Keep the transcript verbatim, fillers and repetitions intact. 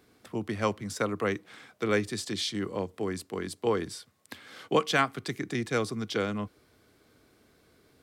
will be helping celebrate the latest issue of Boys, Boys, Boys. Watch out for ticket details on the journal.